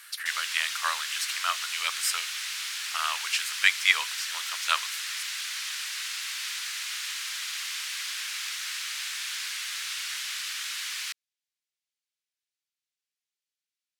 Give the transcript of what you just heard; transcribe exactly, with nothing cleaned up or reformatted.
History by Dan Carlin just came out with a new episode, uh, which is a big deal because he only comes out with these.